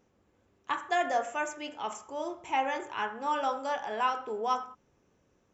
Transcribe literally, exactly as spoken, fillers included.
After the first week of school, parents are no longer allowed to walk